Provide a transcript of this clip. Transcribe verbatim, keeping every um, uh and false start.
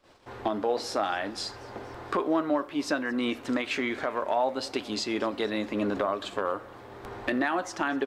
on both sides. Put one more piece underneath to make sure you cover all the sticky so you don't get anything in the dog's fur. And now it's time to